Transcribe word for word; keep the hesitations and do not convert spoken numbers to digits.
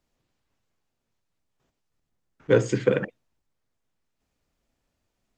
بس ف